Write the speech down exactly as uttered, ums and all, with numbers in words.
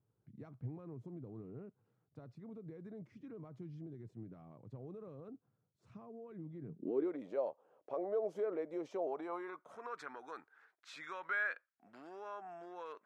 약 백만 원 쏩니다, 오늘. 자, 지금부터 내드린 퀴즈를 맞춰주시면 되겠습니다. 자, 오늘은 사월 육일 월요일이죠. 박명수의 라디오쇼 월요일 코너 제목은 직업의 무엇 무엇